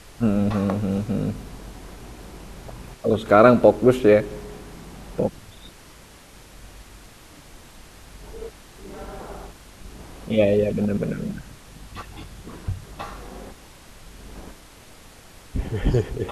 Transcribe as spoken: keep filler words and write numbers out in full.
Hmm, hmm, hmm, hmm. Kalau sekarang fokus ya. Fokus. Iya, iya, benar-benar.